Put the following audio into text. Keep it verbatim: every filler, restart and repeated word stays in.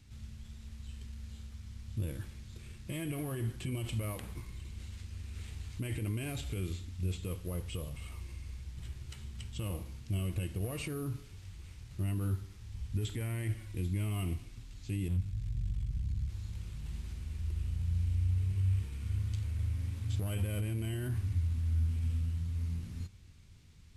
There. And don't worry too much about making a mess, because this stuff wipes off. So now we take the washer. Remember, this guy is gone. See ya. Slide that in there.